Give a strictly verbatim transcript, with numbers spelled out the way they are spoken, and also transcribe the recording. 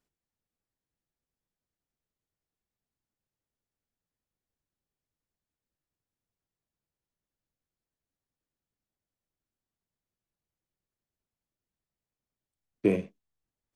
对。